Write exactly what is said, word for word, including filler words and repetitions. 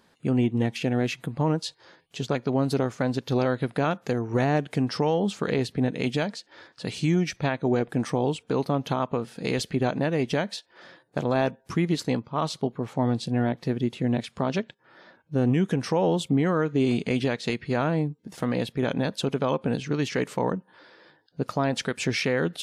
You'll need next-generation components, just like the ones that our friends at Telerik have got. They're RAD controls for A S P dot NET Ajax. It's a huge pack of web controls built on top of A S P dot NET Ajax that'll add previously impossible performance and interactivity to your next project. The new controls mirror the Ajax A P I from A S P dot NET, so development is really straightforward. The client scripts are shared,